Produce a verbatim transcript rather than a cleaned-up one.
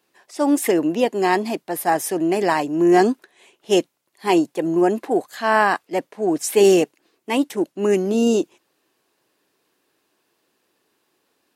ส่งเสริมเวียกงานให้ประชาชนในหลายเมืองเฮ็ดให้จํานวนผู้ค้าและผู้เสพในทุกมื้อนี้